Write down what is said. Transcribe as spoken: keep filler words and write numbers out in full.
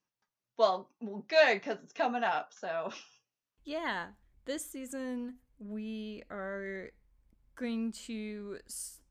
Well, well, good, because it's coming up, so. Yeah. This season, we are going to